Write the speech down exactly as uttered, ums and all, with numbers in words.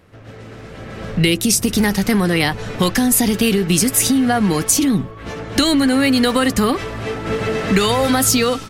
歴史的な建物や保管されている美術品はもちろん、ドームの上に登るとローマ市を